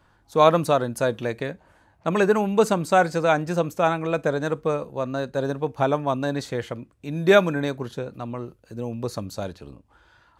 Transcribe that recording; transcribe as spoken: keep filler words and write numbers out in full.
സ്വാഗതം സാർ ഇൻസൈറ്റിലേക്ക്. നമ്മൾ ഇതിനു മുമ്പ് സംസാരിച്ചത് അഞ്ച് സംസ്ഥാനങ്ങളിലെ തെരഞ്ഞെടുപ്പ് വന്ന തെരഞ്ഞെടുപ്പ് ഫലം വന്നതിന് ശേഷം ഇന്ത്യ മുന്നണിയെക്കുറിച്ച് നമ്മൾ ഇതിനു മുമ്പ് സംസാരിച്ചിരുന്നു.